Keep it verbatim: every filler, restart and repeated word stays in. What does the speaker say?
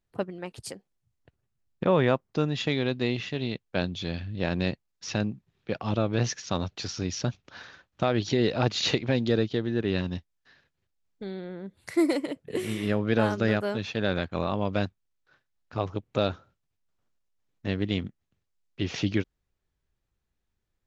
yapabilmek için. Ya o yaptığın işe göre değişir y- bence. Yani sen bir arabesk sanatçısıysan tabii ki acı çekmen gerekebilir yani. Hmm. Ya o biraz da yaptığın Anladım. şeyle alakalı ama ben kalkıp da ne bileyim bir figür